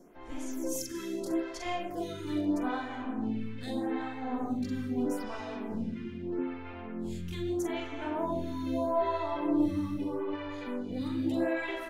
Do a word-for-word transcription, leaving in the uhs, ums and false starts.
This is going to take me a while, and I won't do it fine. Can take no more. Wonder if